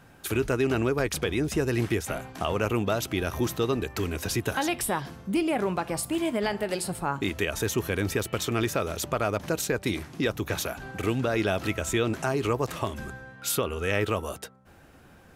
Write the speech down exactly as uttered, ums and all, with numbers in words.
Disfruta de una nueva experiencia de limpieza. Ahora Rumba aspira justo donde tú necesitas. Alexa, dile a Rumba que aspire delante del sofá. Y te hace sugerencias personalizadas para adaptarse a ti y a tu casa. Rumba y la aplicación iRobot Home. Solo de iRobot.